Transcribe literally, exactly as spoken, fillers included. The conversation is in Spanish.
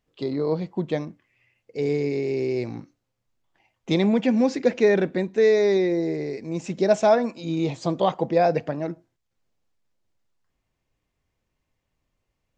que ellos escuchan, eh, tienen muchas músicas que de repente ni siquiera saben y son todas copiadas de español.